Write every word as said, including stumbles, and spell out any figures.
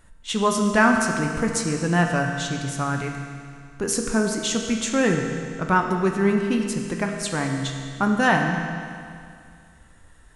She was undoubtedly prettier than ever, she decided, but suppose it should be true about the withering heat of the gas range, and then?